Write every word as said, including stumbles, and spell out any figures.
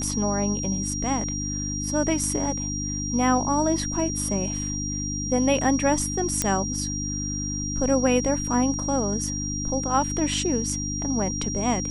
snoring in his bed. So they said, "Now all is quite safe." Then they undressed themselves, put away their fine clothes, pulled off their shoes, and went to bed.